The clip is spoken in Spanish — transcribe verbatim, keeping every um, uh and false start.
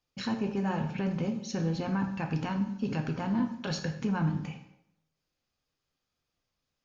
A la pareja que queda al frente se les llama capitán y capitana respectivamente.